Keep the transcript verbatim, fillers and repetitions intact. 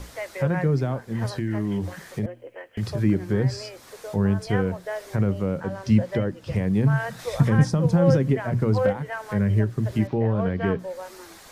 kind of goes out into in, into the abyss or into kind of a, a deep dark canyon, and sometimes I get echoes back and I hear from people and I get